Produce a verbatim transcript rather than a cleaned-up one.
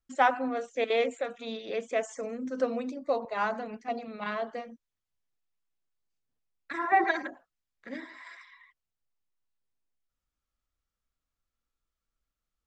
Conversar com você sobre esse assunto. Estou muito empolgada, muito animada.